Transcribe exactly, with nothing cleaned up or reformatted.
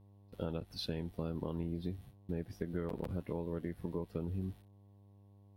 And at the same time uneasy, maybe the girl had already forgotten him.